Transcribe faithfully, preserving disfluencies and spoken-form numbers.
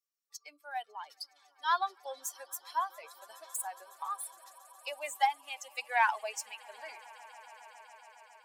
infrared light. Nylon forms hooks perfect for the hook side of the fastener. It was then here to figure out a way to make them move.